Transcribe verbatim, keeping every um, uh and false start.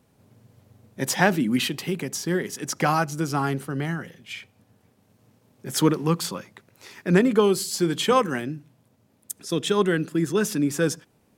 It's heavy. We should take it serious. It's God's design for marriage. That's what it looks like. And then he goes to the children. So children, please listen. He says,